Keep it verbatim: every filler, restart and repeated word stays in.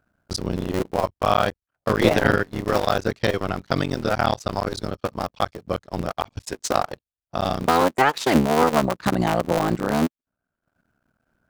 when you walk by, or either yeah. you realize, okay, when I'm coming into the house, I'm always going to put my pocketbook on the opposite side. Um, well, it's actually more when we're coming out of the laundry room.